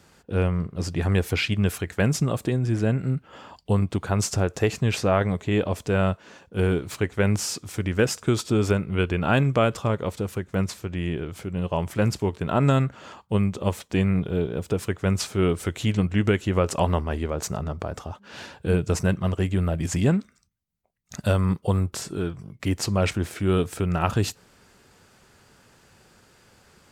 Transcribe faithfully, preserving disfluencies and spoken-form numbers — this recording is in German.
ähm, also die haben ja verschiedene Frequenzen, auf denen sie senden. Und du kannst halt technisch sagen, okay, auf der äh, Frequenz für die Westküste senden wir den einen Beitrag, auf der Frequenz für die für den Raum Flensburg den anderen und auf den äh, auf der Frequenz für für Kiel und Lübeck jeweils auch nochmal jeweils einen anderen Beitrag. Äh, das nennt man Regionalisieren ähm, und äh, geht zum Beispiel für für Nachrichten